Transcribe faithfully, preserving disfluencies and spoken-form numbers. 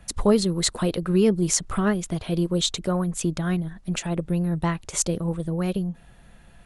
Poyser was quite agreeably surprised that Hetty wished to go and see Dinah and try to bring her back to stay over the wedding.